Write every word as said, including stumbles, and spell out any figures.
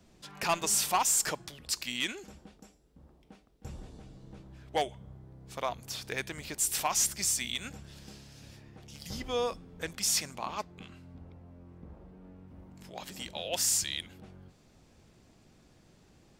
Kann das Fass kaputt gehen? Wow. Verdammt, der hätte mich jetzt fast gesehen. Lieber ein bisschen warten. Boah, wie die aussehen.